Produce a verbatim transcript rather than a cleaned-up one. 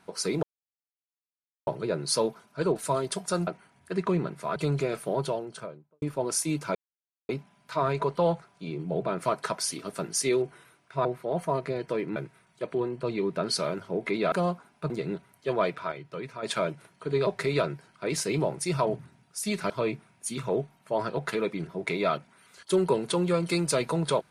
死亡嘅人數喺度快速增加，一啲居民反映嘅火葬場堆放嘅屍體太過多，而冇辦法及時去焚燒。排火化嘅隊伍一般都要等上好幾日。家不應，因為排隊太長，佢哋嘅屋企人喺死亡之後，屍體去只好放喺屋企裏邊好幾日。中共中央經濟工作